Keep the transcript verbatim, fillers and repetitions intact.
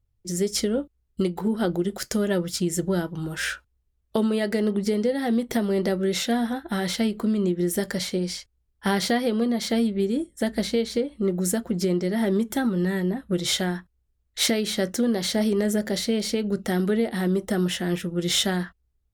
Ekiro niguhuha gurikutoora bukiizi bwa bumosho. Omuyaga nigugyendera aha mita mwenda buri shaaha aha shaaha ikumi n'ibiri z'akasheeshe. Aha shaaha emwe na shaaha ibiri z'akasheeshe niguza kugyendera aha mita munaana buri shaaha. Shaaha ishatu na shaaha ina z'akasheeshe gutambure aha mita mushanju buri shaaha.